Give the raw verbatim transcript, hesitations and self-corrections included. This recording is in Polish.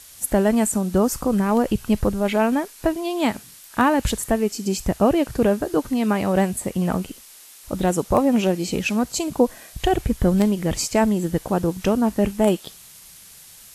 Ustalenia są doskonałe i niepodważalne? Pewnie nie, ale przedstawię Ci dziś teorie, które według mnie mają ręce i nogi. Od razu powiem, że w dzisiejszym odcinku czerpię pełnymi garściami z wykładów Johna Verweeky.